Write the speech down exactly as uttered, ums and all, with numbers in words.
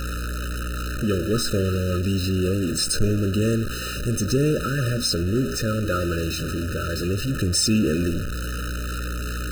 Yo, what's going on, V G A? It's Toom again, and today I have some Nuketown domination for you guys, and if you can see in the